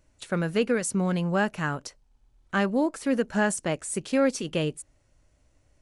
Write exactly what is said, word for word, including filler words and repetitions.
from a vigorous morning workout, I walk through the Perspex security gates